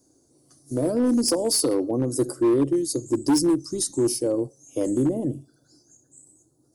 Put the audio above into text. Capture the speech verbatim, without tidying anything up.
Marilyn is also one of the creators of the Disney preschool show Handy Manny.